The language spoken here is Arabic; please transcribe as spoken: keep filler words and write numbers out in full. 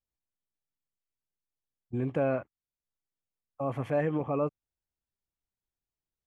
اللي انت اه ففاهم وخلاص.